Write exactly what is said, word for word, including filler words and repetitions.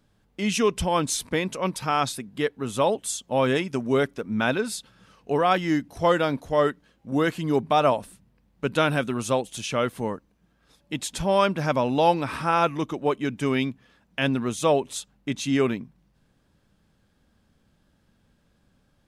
Is your time spent on tasks that get results, that is the work that matters, or are you, quote-unquote, working your butt off but don't have the results to show for it? It's time to have a long, hard look at what you're doing and the results it's yielding.